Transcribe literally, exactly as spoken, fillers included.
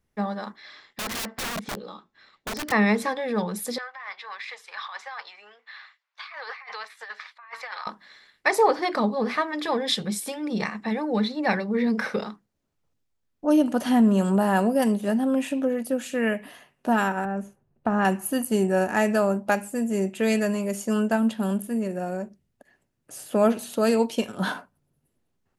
然后的，然后他报警了。我就感觉像这种私生饭这种事情，好像已经太多太多次发现了，而且我特别搞不懂他们这种是什么心理啊，反正我是一点儿都不认可。我也不太明白，我感觉他们是不是就是把把自己的爱豆，把自己追的那个星当成自己的所所有品了？